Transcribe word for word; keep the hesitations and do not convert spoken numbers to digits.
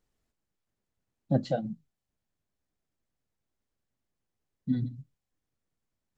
अच्छा। हम्म।